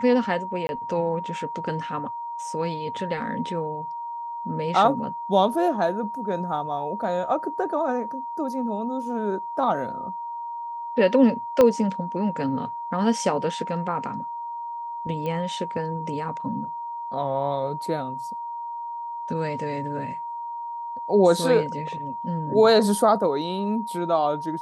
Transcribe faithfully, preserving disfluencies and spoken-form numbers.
别的孩子不也都就是不跟他嘛，所以这两人就没啊，什么。王菲孩子不跟他吗？我感觉啊，跟但刚才跟窦靖童都是大人了。对，窦窦靖童不用跟了，然后他小的是跟爸爸嘛，李嫣是跟李亚鹏的。哦，这样子。对对对，我是所以就是嗯。我也是刷抖音知道这个。